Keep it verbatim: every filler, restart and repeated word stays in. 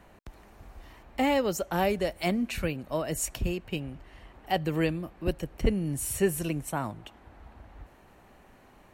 Air was either entering or escaping at the rim with a thin, sizzling sound.